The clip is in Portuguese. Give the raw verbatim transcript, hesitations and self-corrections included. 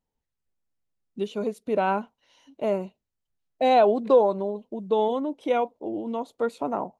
Deixa eu respirar. É. É, o dono o dono que é o o nosso personal.